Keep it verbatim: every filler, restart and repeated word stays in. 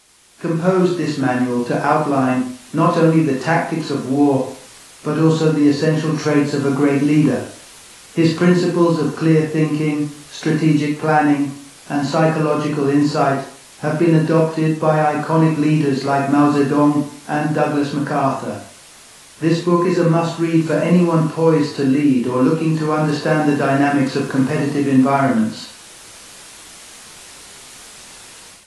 composed this manual to outline not only the tactics of war, but also the essential traits of a great leader, his principles of clear thinking, strategic planning, and psychological insight have been adopted by iconic leaders like Mao Zedong and Douglas MacArthur. This book is a must-read for anyone poised to lead or looking to understand the dynamics of competitive environments.